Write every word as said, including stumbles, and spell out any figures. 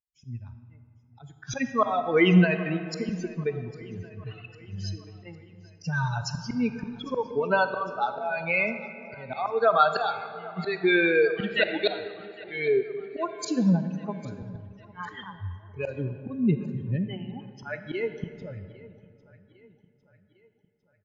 있습니다. 아주 카리스마가 왜 있나 했더니 체인스 클레이모가 있어요. 자, 자신이 그토록 원하던 마당에 나오자마자 이제 그 입사이가 그 꽃을 하나 섞었거든요. 그래가지고 꽃잎을 자기의 깃털에